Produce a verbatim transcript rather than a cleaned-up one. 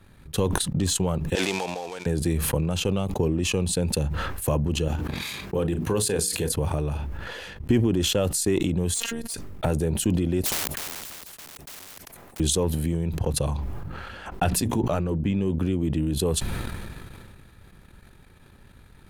talk this one early momo Wednesday for National Coalition Center for Abuja, but the process gets wahala. People dey shout say e no straight as them too delay result viewing portal. Atiku and Obi no agree with the results.